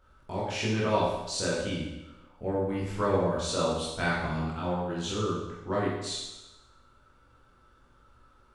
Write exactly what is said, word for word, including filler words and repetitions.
Auction it off, said he, or we throw ourselves back on our reserved rights.